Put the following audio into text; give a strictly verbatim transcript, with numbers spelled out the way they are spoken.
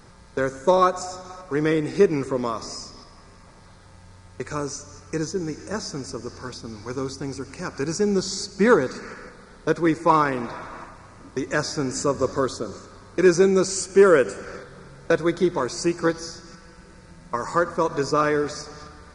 Their thoughts remain hidden from us because it is in the essence of the person where those things are kept. It is in the spirit that we find the essence of the person. It is in the spirit that we keep our secrets, our heartfelt desires,